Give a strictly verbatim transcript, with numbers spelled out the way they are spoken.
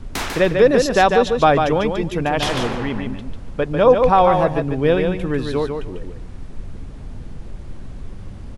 It had been established by joint international agreement, but no power had been willing to resort to it.